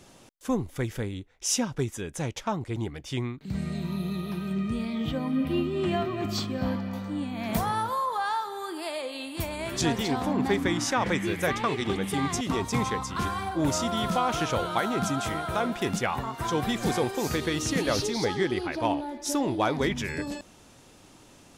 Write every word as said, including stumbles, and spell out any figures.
凤飞飞下辈子再唱给你们听。一年容易有秋天。指定凤飞飞下辈子再唱给你们听纪念精选集，五 C D 八十首怀念金曲单片价，首批附送凤飞飞限量精美月历海报，送完为止。